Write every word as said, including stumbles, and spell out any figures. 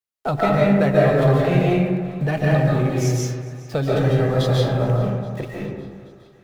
Okay, okay, that is option A. That completes solution number three.